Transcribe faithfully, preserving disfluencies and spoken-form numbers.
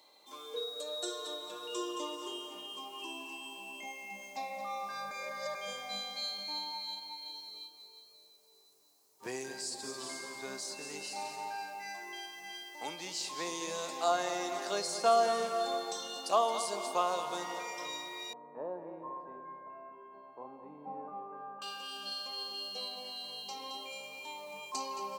Wärst du das Licht und ich wäre ein Kristall, tausend Farben erhielt ich von dir.